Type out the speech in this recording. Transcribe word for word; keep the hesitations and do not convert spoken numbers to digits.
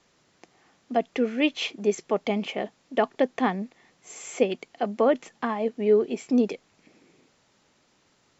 But to reach this potential, Doctor Tan said a bird's eye view is needed.